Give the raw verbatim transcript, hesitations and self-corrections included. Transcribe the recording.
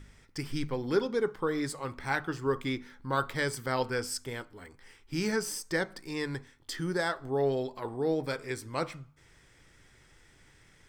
to heap a little bit of praise on Packers rookie Marquez Valdes-Scantling. He has stepped in to that role, a role that is much